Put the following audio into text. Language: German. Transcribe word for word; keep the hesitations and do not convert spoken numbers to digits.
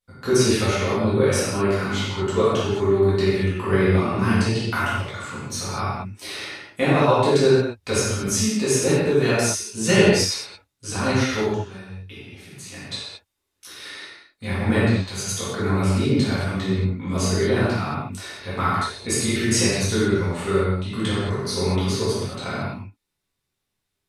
Kürzlich verstorbener U S-amerikanischer Kulturanthropologe David Graeber meinte, die Antwort gefunden zu haben. Er behauptete, das Prinzip des Wettbewerbs selbst sei strukturell ineffizient. Ja, Moment, das ist doch genau das Gegenteil von dem, was wir gelernt haben. Der Markt ist die effizienteste Lösung für die Güterproduktion und Ressourcenverteilung.